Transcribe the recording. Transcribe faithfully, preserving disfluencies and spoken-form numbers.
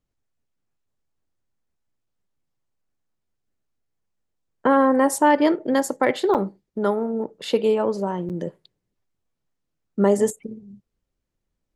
Ah, nessa área, nessa parte não. Não cheguei a usar ainda. Mas assim.